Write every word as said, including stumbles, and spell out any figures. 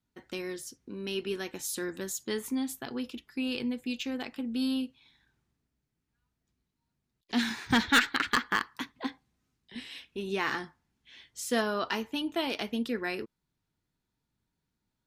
that there's maybe like a service business that we could create in the future that could be yeah. So I think that I think you're right.